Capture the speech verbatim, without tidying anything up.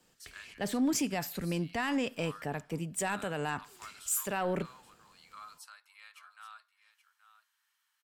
La sua musica strumentale è caratterizzata dalla straordinaria